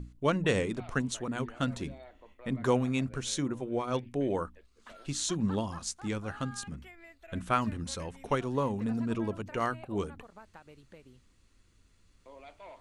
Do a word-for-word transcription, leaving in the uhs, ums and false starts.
One day the prince went out hunting, and going in pursuit of a wild boar, he soon lost the other huntsmen, and found himself quite alone in the middle of a dark wood.